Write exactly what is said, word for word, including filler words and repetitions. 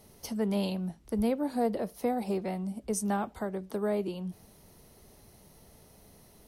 to the name, the neighborhood of Fairhaven is not part of the riding.